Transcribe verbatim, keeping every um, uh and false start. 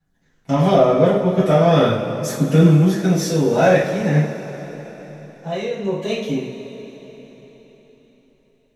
Tava, agora há pouco eu tava escutando música no celular aqui, né? Aí eu notei que